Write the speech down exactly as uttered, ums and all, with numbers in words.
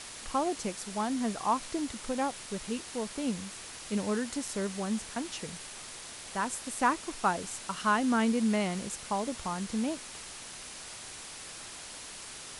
politics one has often to put up with hateful things in order to serve one's country. That's the sacrifice a high-minded man is called upon to make.